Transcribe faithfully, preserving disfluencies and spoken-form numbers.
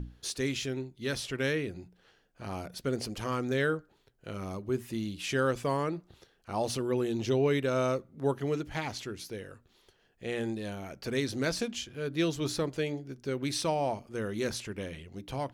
station yesterday and uh, spending some time there uh, with the Share-a-thon. I also really enjoyed uh, working with the pastors there. And uh, today's message uh, deals with something that uh, we saw there yesterday. We talked